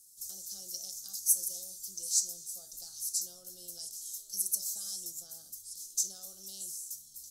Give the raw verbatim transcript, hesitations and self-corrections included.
and it kind of acts as air conditioning for the gaff, do you know what I mean? Like, because it's a fan new van, do you know what I mean?